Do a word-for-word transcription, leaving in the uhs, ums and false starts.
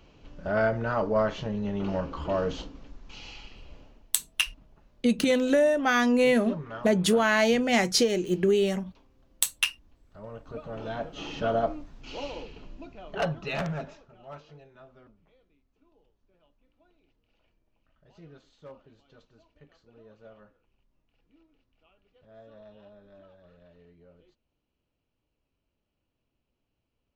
I'm not watching any more Cars. Ikin le mangeo la joie me achel idwiro. I want to click on that. Shut up. God damn it. I'm watching another. I see this soap is just as pixely as ever. Yeah, yeah, yeah, yeah, yeah, here you go. It's